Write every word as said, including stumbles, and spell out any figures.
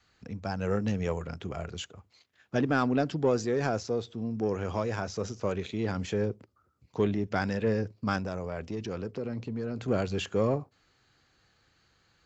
این بنرها رو نمی آوردن تو ورزشگاه. ولی معمولا تو بازی‌های حساس، تو اون برهه‌های حساس تاریخی همیشه کلی بنر من درآوردی جالب دارن که میارن تو ورزشگاه.